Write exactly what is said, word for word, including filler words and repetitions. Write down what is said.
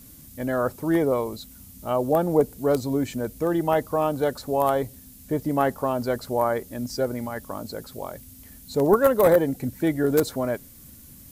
and there are three of those. Uh, one with resolution at thirty microns X Y, fifty microns X Y, and seventy microns X Y. So we're going to go ahead and configure this one at